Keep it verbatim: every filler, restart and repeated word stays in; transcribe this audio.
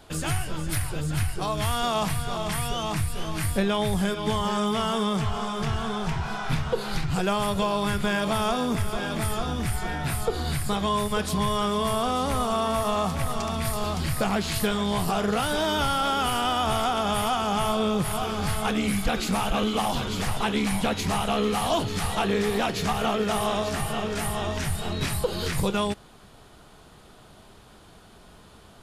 الههم هلا قوم مقام مقامت ما بحشت محرم علي اکبر الله علي اکبر الله علي اکبر الله خدا